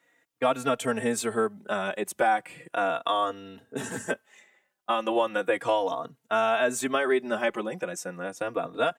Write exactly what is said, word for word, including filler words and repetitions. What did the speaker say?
God does not turn his or her uh, its back uh, on on the one that they call on. Uh, as you might read in the hyperlink that I sent last time, blah, blah, blah,